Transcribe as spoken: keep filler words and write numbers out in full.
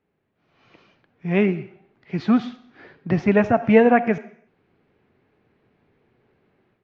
Hey, Jesús, decile a esa piedra que